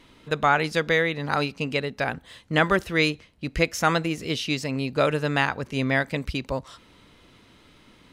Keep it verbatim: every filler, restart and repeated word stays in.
the bodies are buried and how you can get it done. Number three, you pick some of these issues and you go to the mat with the American people.